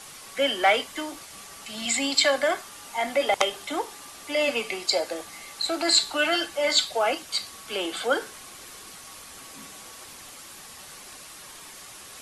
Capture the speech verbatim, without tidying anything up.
They like to tease each other and they like to play with each other. So the squirrel is quite playful.